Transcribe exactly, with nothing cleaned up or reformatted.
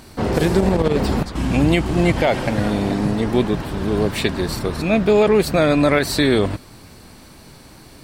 Придумывают. Ни, никак они не будут вообще действовать. На Беларусь, на, на Россию.